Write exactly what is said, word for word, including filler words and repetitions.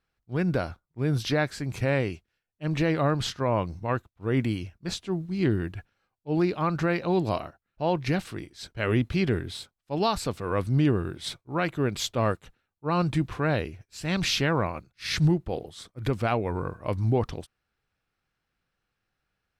Linda, Linz Jackson K, M J Armstrong, Mark Brady, Mister Weird, Oli Andre Olar, Paul Jeffries, Perry Peters, Philosopher of Mirrors, Riker and Stark, Ron Dupre, Sam Sharon, Schmooples, a devourer of mortals.